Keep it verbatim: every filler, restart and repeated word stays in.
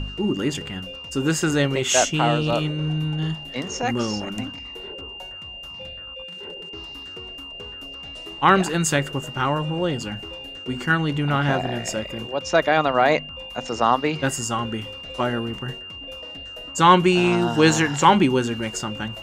Ooh, laser cam. So this is a machine insects, moon. I think. Arms yeah. insect with the power of a laser. We currently do not okay. have an insect in. What's that guy on the right? That's a zombie? That's a zombie. Fire Reaper. Zombie uh... wizard. Zombie wizard makes something.